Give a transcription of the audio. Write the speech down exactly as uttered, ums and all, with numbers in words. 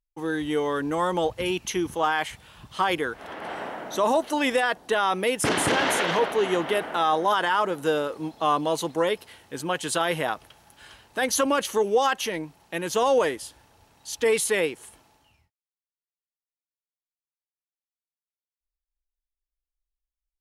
over your normal A two flash hider. So hopefully that uh, made some sense, and hopefully you'll get a lot out of the uh, muzzle brake as much as I have. Thanks so much for watching, and as always, stay safe.